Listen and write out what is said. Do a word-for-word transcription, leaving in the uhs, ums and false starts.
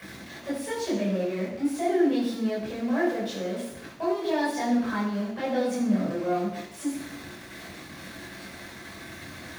But such a behavior, instead of making you appear more virtuous, only draws down upon you by those who know the world.